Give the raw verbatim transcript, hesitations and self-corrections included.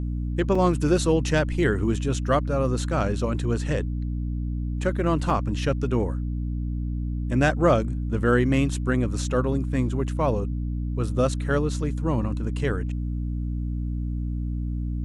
It belongs to this old chap here who has just dropped out of the skies onto his head. Chuck it on top and shut the door." And that rug, the very mainspring of the startling things which followed, was thus carelessly thrown onto the carriage.